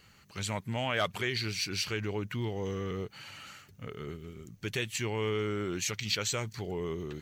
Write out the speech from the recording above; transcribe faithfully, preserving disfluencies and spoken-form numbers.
présentement. Et après, je, je serai de retour euh, euh, peut-être sur euh, sur Kinshasa pour euh,